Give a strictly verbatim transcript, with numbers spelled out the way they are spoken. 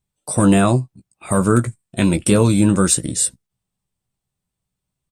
Cornell, Harvard, and McGill Universities.